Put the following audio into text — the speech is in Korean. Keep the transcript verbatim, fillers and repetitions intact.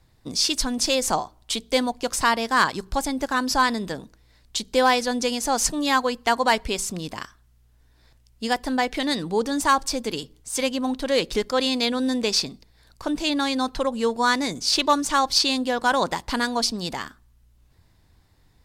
시 전체에서 쥐떼 목격 사례가 육 퍼센트 감소하는 등 쥐떼와의 전쟁에서 승리하고 있다고 발표했습니다. 이 같은 발표는 모든 사업체들이 쓰레기 봉투를 길거리에 내놓는 대신 컨테이너에 넣도록 요구하는 시범 사업 시행 결과로 나타난 것입니다.